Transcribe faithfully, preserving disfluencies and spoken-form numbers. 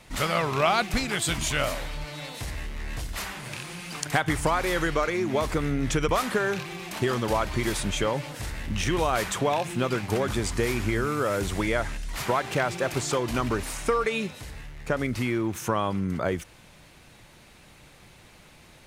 to the Rod Peterson Show. Happy Friday, everybody. Welcome to the bunker here on the Rod Peterson Show. July twelfth, another gorgeous day here as we uh, broadcast episode number thirty, coming to you from a